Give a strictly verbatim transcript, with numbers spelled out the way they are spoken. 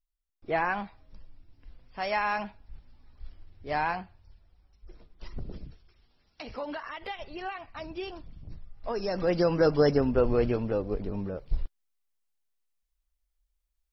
Yang, sayang, yang. Eh kok nggak ada, hilang anjing. Oh iya gue jomblo, gue jomblo, gue jomblo, gue jomblo.